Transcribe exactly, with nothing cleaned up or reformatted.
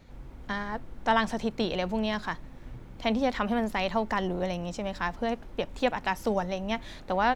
ตารางสถิติอะไรพวกนี้ค่ะแทนที่จะทำให้มันไซส์เท่ากันหรืออะไรอย่างงี้ใช่ไหมคะเพื่อให้เปรียบเทียบอัตราส่วนอะไรเงี้ยแต่ว่า